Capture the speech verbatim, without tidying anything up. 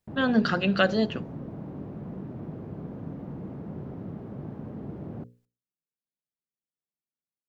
그러면은 각인까지 해줘.